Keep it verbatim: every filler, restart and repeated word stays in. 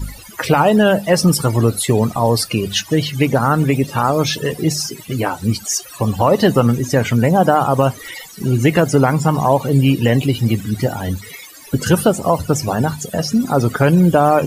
kleine Essensrevolution ausgeht, sprich vegan, vegetarisch, ist ja nichts von heute, sondern ist ja schon länger da, aber sickert so langsam auch in die ländlichen Gebiete ein. Betrifft das auch das Weihnachtsessen? Also können da